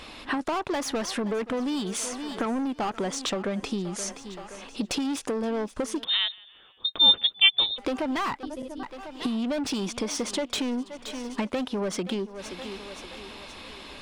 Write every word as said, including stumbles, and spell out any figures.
How thoughtless was Roberto Liz, the only thoughtless children tease. He teased the little pussycat. Think of that. He even teased his sister too. I think he was a goop.